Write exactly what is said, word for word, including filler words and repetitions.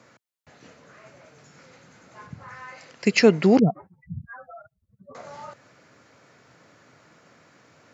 Ты чё, дура?